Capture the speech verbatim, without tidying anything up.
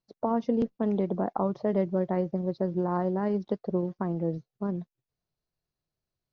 It's partially funded by outside advertising which is realized through Finder's Fund.